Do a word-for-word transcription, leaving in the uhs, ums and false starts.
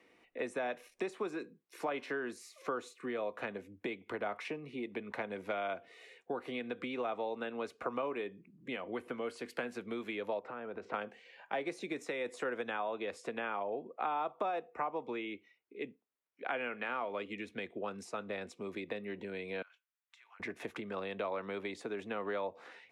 is that this was Fleischer's first real kind of big production. He had been kind of uh, working in the B level and then was promoted, you know, with the most expensive movie of all time at this time. I guess you could say it's sort of analogous to now, uh, but probably it, I don't know, now, like you just make one Sundance movie, then you're doing a two hundred fifty million dollars movie. So there's no real